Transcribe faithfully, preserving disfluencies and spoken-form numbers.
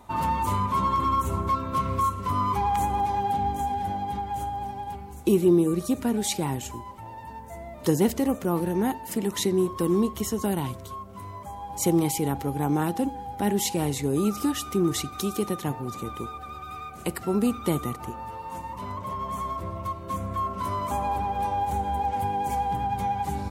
Οι δημιουργοί παρουσιάζουν. Το δεύτερο πρόγραμμα φιλοξενεί τον Μίκη Θοδωράκη. Σε μια σειρά προγραμμάτων παρουσιάζει ο ίδιος τη μουσική και τα τραγούδια του. Εκπομπή τέταρτη.